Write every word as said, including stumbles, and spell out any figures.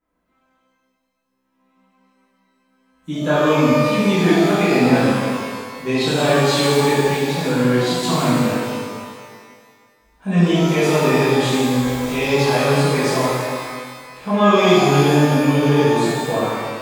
이따금 티비를 켜게 되면 내셔널 지오그래픽 채널을 시청합니다. 하느님께서 내려주신 대자연 속에서 평화의 물든 동물들의 모습과